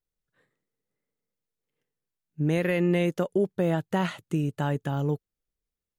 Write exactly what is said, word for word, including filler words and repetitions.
Merenneito upea tähtii taitaa lukea.